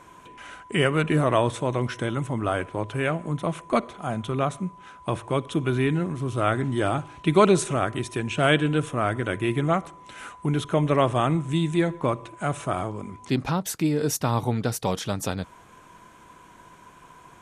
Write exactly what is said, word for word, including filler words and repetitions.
Er wird die Herausforderung stellen, vom Leitwort her, uns auf Gott einzulassen, auf Gott zu besinnen und zu sagen, ja, die Gottesfrage ist die entscheidende Frage der Gegenwart und es kommt darauf an, wie wir Gott erfahren. Dem Papst gehe es darum, dass Deutschland seine